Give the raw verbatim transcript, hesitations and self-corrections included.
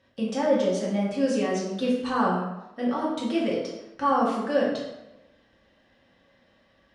Intelligence and enthusiasm give power, and ought to give it power for good.